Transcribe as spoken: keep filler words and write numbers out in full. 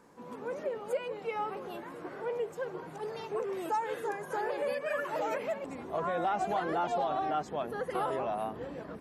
언니, thank you. 언니, 언니, sorry, sorry, sorry. Okay, last one, last one, last one.